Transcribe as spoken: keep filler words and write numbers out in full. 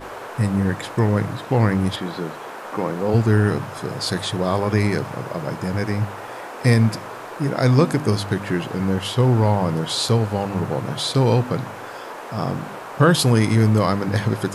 and you're exploring exploring issues of growing older, of uh, sexuality, of, of, of identity. And you know, I look at those pictures, and they're so raw, and they're so vulnerable, and they're so open. Um, personally, even though I'm an avid